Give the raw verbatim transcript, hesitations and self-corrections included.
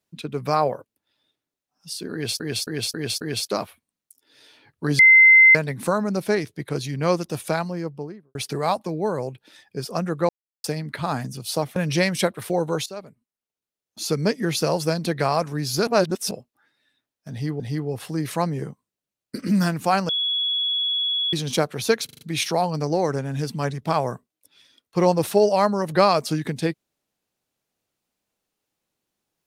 to devour. Serious, serious, serious, serious, serious stuff. Standing firm in the faith because you know that the family of believers throughout the world is undergoing the same kinds of suffering. In James chapter four, verse seven, submit yourselves then to God, resist and he will, he will flee from you. And finally, Ephesians chapter six, be strong in the Lord and in his mighty power. Put on the full armor of God so you can take